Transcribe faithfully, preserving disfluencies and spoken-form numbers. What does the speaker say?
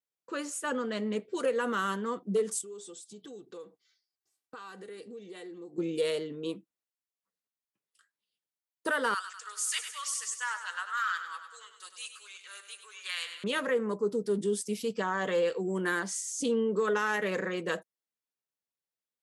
questa non è neppure la mano del suo sostituto, padre Guglielmo Guglielmi. Tra l'altro, se fosse stata la mano appunto di, di Guglielmi, avremmo potuto giustificare una singolare redazione